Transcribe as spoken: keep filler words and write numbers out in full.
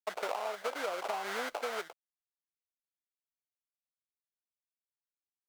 to all videos on YouTube.